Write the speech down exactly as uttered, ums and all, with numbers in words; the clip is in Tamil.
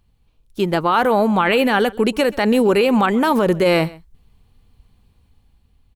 இந்த வாரம் மழைனால குடிக்கிற தண்ணி ஒரே மண்ணா வருதே.